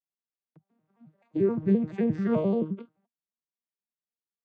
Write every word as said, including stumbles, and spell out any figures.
You've been controlled.